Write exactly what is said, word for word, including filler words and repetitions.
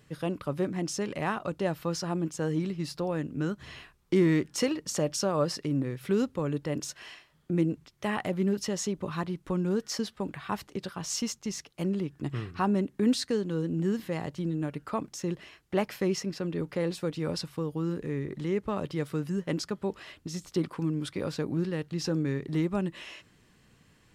erindre, hvem han selv er, og derfor så har man taget hele historien med. Øh, tilsat så også en øh, flødebolledans. Men der er vi nødt til at se på, har de på noget tidspunkt haft et racistisk anliggende? Mm. Har man ønsket noget nedværdigende, når det kom til blackfacing, som det jo kaldes, hvor de også har fået røde øh, læber, og de har fået hvide handsker på. Den sidste del kunne man måske også have udladt, ligesom øh, læberne.